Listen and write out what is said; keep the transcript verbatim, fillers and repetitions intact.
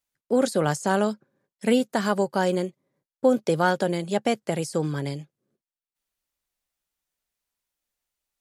Ursula Salo, Riitta Havukainen, Puntti Valtonen ja Petteri Summanen.